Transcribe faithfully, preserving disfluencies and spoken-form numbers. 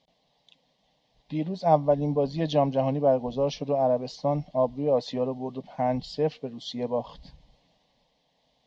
دیروز اولین بازی جام جهانی برگزار شد و عربستان آبروی آسیا رو برد و پنج صفر به روسیه باخت.